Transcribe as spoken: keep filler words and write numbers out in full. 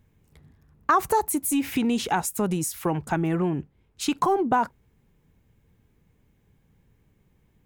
After Titi finish her studies from Cameroon, she come back